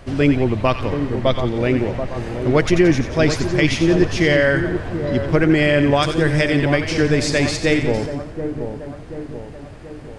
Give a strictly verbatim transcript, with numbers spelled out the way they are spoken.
lingual debuckle, debuckle the lingual. And what you do is you place the patient in the chair, you put them in, lock their head in to make sure they stay stable.